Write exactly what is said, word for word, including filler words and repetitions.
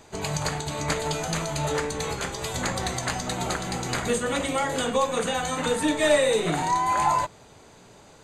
Mister Mickey Martin on vocals at number Suzuki.